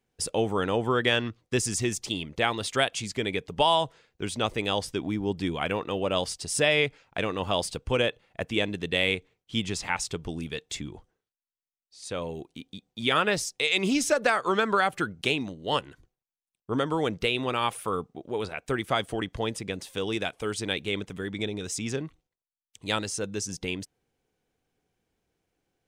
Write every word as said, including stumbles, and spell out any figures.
over and over again. This is his team. Down the stretch, he's going to get the ball. There's nothing else that we will do. I don't know what else to say. I don't know how else to put it. At the end of the day, he just has to believe it too. So Giannis, and he said that, remember, after game one. Remember when Dame went off for, what was that, thirty-five, forty points against Philly, that Thursday night game at the very beginning of the season? Giannis said this is Dame's